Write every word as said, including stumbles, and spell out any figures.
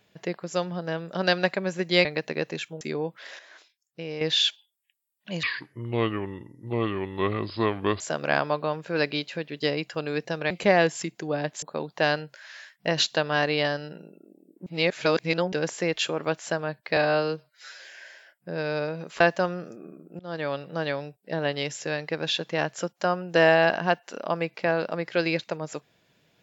játékozom, hanem, hanem nekem ez egy ilyen rengeteget is funkció, és, és nagyon, nagyon nehezen veszem rá magam, főleg így, hogy ugye itthon ültem rá, kell szituációk után este már ilyen nélfrautinomtől szétsorvadt szemekkel feltem, nagyon, nagyon elenyészően keveset játszottam, de hát amikkel, amikről írtam, azok